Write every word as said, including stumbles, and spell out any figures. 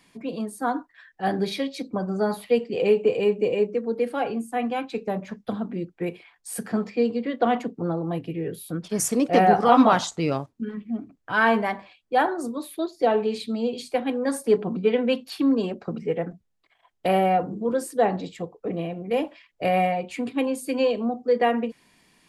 Çünkü insan e, dışarı çıkmadığı zaman sürekli evde evde evde bu defa insan gerçekten çok daha büyük bir sıkıntıya giriyor. Daha çok bunalıma giriyorsun. E, Kesinlikle buhran ama başlıyor. hı hı, aynen. Yalnız bu sosyalleşmeyi işte hani nasıl yapabilirim ve kimle yapabilirim? E, burası bence çok önemli. E, çünkü hani seni mutlu eden bir